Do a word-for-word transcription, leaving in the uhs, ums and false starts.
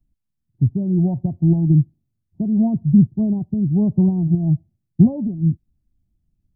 He said he walked up to Logan, said he wants to explain how things work around here. Logan